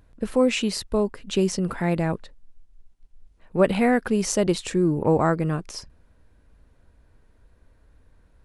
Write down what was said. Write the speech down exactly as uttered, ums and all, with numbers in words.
Before she spoke, Jason cried out, "What Heracles said is true, O Argonauts.